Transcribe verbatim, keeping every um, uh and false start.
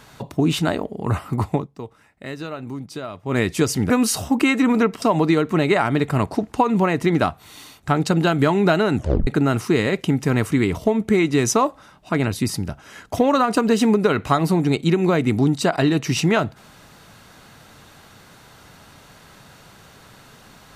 보이시나요? 라고 또 애절한 문자 보내주셨습니다. 그럼 소개해드릴 분들 포함 모두 열 분에게 아메리카노 쿠폰 보내드립니다. 당첨자 명단은 끝난 후에 김태현의 프리웨이 홈페이지에서 확인할 수 있습니다. 콩으로 당첨되신 분들 방송 중에 이름과 아이디 문자 알려주시면